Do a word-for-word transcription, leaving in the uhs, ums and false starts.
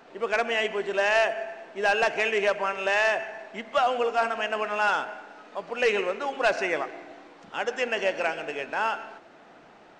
இப்போ கடமை ஆகி போச்சுல, இது அல்லாஹ் கேள்வி கேட்பான்ல. இப்போ அவங்களுக்காக நம்ம என்ன பண்ணலாம், பிள்ளைகள் வந்து உம்ரா செய்யலாம். அடுத்து என்ன கேட்குறாங்கன்னு கேட்டால்,